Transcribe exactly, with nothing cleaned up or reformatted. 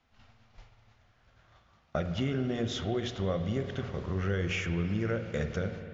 Отдельные свойства объектов окружающего мира – это